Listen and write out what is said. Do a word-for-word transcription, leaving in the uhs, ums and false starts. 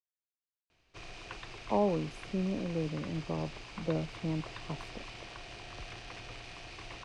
Always, sooner or later, involved the fantastic.